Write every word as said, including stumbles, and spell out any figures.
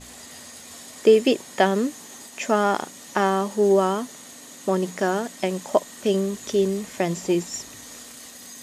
David Tham, Chua Ah Huwa Monica and Kwok Peng Kin Francis.